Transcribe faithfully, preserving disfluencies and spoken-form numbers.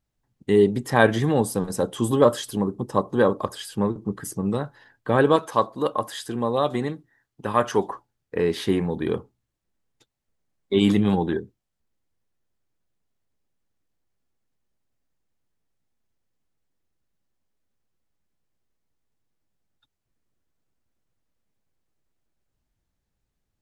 E, bir tercihim olsa mesela tuzlu bir atıştırmalık mı tatlı bir atıştırmalık mı kısmında galiba tatlı atıştırmalığa benim daha çok e, şeyim oluyor. Eğilimim oluyor.